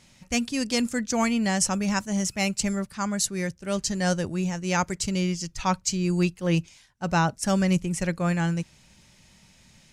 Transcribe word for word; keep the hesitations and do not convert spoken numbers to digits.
Thank you again for joining us. On behalf of the Hispanic Chamber of Commerce, we are thrilled to know that we have the opportunity to talk to you weekly about so many things that are going on in the